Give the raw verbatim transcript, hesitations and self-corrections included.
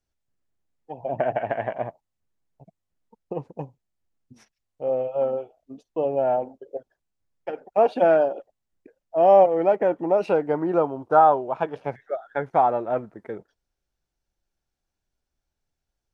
آه، خلصانة يا عم. كانت مناقشة. اه لا، كانت مناقشة جميلة وممتعة وحاجة خفيفة خفيفة على القلب كده.